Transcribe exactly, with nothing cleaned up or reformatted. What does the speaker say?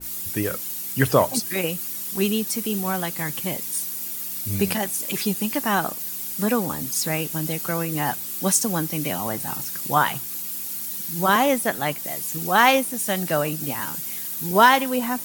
Thea, your thoughts? I agree. We need to be more like our kids. Mm. Because if you think about little ones, right, when they're growing up, what's the one thing they always ask? Why? Why is it like this? Why is the sun going down? Why do we have